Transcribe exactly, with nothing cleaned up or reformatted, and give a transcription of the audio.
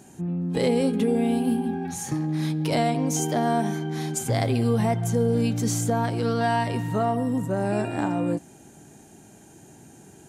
Big dreams, gangsta. Said you had to leave to start your life over. I was